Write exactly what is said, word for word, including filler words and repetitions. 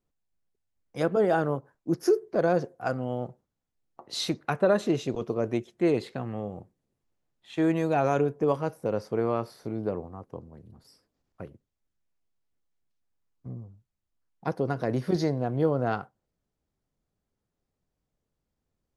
やっぱりあの、移ったら、あの、し新しい仕事ができて、しかも収入が上がるって分かってたら、それはするだろうなと思います。はい。うん。あとなんか理不尽な妙な